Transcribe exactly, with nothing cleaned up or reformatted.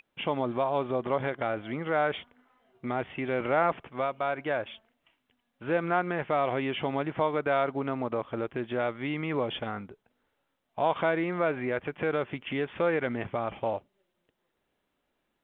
شمال و آزادراه قزوین رشت، مسیر رفت و برگشت. ضمناً محورهای شمالی فاقد هر گونه مداخلات جوی می باشند. آخرین وضعیت ترافیکی سایر محورها.